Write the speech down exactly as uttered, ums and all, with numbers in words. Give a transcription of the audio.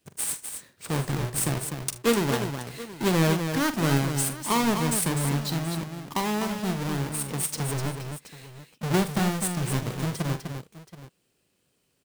for them. So anyway, you know, God loves all of us so much, and all He wants is to work with us, to have an intimate